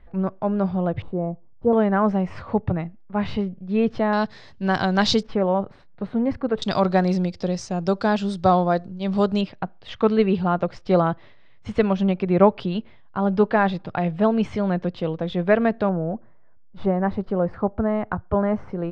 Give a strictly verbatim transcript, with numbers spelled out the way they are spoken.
no, o mnoho lepšie. Telo je naozaj schopné. Vaše dieťa, na, naše telo, to sú neskutočné organizmy, ktoré sa dokážu zbavovať nevhodných a škodlivých látok z tela. Sice možno niekedy roky, ale dokáže to a je veľmi silné to telo. Takže verme tomu, že naše telo je schopné a plné sily